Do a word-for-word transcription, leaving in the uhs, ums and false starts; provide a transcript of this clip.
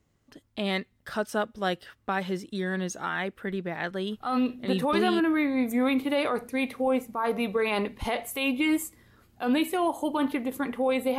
and cuts up like by his ear and his eye pretty badly. Um, the toys bleed- I'm going to be reviewing today are three toys by the brand Pet Stages. Um, they sell a whole bunch of different toys. They